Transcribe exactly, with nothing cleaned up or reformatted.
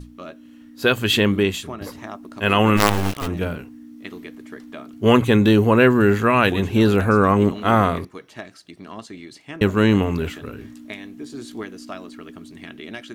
but selfish ambitions and on and on we can go. It'll get the trick done. One can do whatever is right in his or her own eyes. Input text. You can also use hand. Give room on this road. And this is where the stylus really comes in handy. And actually.